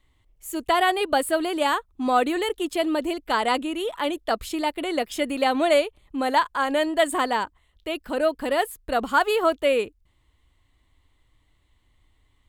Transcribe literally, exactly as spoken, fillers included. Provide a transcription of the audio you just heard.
सुताराने बसवलेल्या modular किचनमधील कारागिरी आणि तपशिलाकडे लक्ष दिल्यामुळे मला आनंद झाला. ते खरोखरच प्रभावी होते.